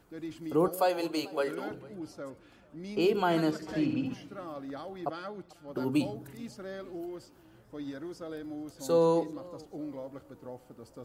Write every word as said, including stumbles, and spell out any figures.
root five will be equal to a minus three b up to b. So